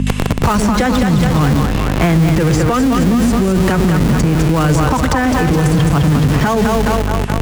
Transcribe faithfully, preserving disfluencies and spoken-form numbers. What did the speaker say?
passed judgment on, and the respondents were government. It was COCTA, it was the Department of Health,